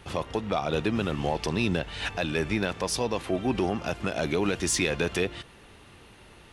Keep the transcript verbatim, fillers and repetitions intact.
فقد بعض عدد من المواطنين الذين تصادف وجودهم أثناء جولة سيادته